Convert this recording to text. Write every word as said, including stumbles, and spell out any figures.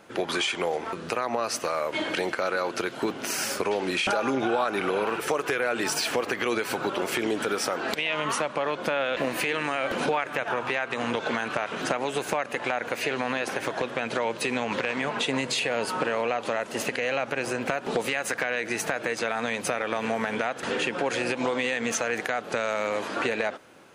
optzeci și nouă. Drama asta prin care au trecut romii și de-a lungul anilor, foarte realist și foarte greu de făcut, un film interesant. Mie mi s-a părut un film foarte apropiat de un documentar. S-a văzut foarte clar că filmul nu este făcut pentru a obține un premiu și nici spre o latură artistică. El a prezentat o viață care a existat aici la noi în țară la un moment dat și pur și simplu mie mi s-a ridicat pielea.